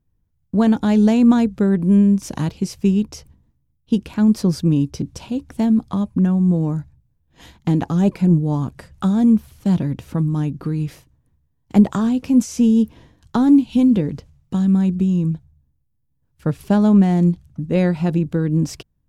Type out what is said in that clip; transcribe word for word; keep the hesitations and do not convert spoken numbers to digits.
When I lay my burdens at his feet, he counsels me to take them up no more, and I can walk unfettered from my grief, and I can see unhindered by my beam. For fellow men bear heavy burdens